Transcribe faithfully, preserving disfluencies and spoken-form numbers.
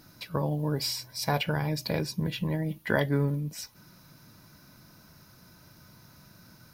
Tyrol were satirized as missionary dragoons.